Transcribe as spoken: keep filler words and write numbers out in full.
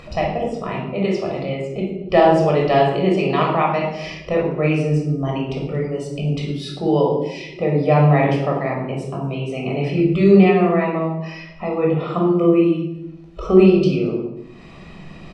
type, but it's fine. It is what it is. It does what it does. It is a nonprofit that raises money to bring this into school. Their Young Writers Program is amazing. And if you do NaNoWriMo, I would humbly plead you